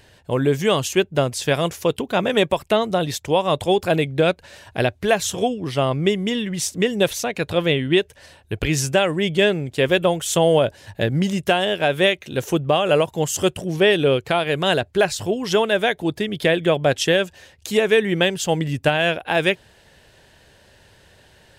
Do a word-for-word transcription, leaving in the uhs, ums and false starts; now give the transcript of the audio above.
On l'a vu ensuite dans différentes photos quand même importantes dans l'histoire, entre autres anecdotes, à la Place Rouge en mai mille neuf cent quatre-vingt-huit, le président Reagan qui avait donc son euh, militaire avec le football alors qu'on se retrouvait là, carrément à la Place Rouge et on avait à côté Mikhail Gorbatchev qui avait lui-même son militaire avec